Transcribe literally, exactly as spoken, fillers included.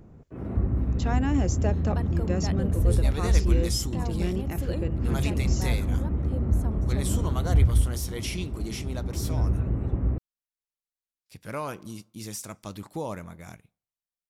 China has stepped up investment over the past years into many African regions. Una vita intera. Quelle sono magari possono essere cinque diecimila persone, che però gli, gli si è strappato il cuore magari.